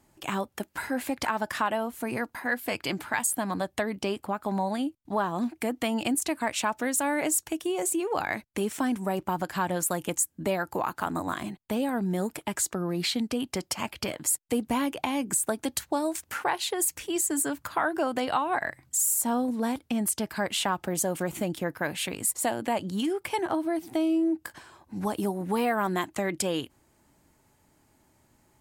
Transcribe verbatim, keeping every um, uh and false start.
out the perfect avocado for your perfect impress them on the third date guacamole? Well, good thing Instacart shoppers are as picky as you are. They find ripe avocados like it's their guac on the line. They are milk expiration date detectives. They bag eggs like the twelve precious pieces of cargo they are. So let Instacart shoppers overthink your groceries so that you can overthink what you'll wear on that third date.